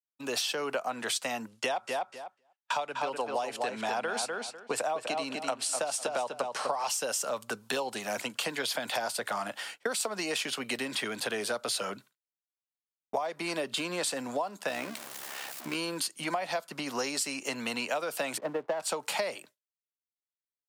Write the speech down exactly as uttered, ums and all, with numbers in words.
this show to understand depth, depth, how to build, how to build a life, a life that, matters, that matters without, without getting, getting obsessed, obsessed about, about the process of the building. I think Kendra's fantastic on it. Here are some of the issues we get into in today's episode. Why being a genius in one thing means you might have to be lazy in many other things, and that that's okay.